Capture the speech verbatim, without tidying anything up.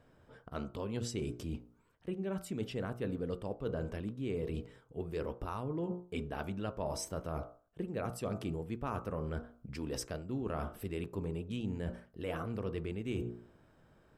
Antonio Secchi. Ringrazio i mecenati a livello top Dante Alighieri, ovvero Paolo e David l'Apostata. Ringrazio anche i nuovi patron, Giulia Scandura, Federico Meneghin, Leandro De Benedetto,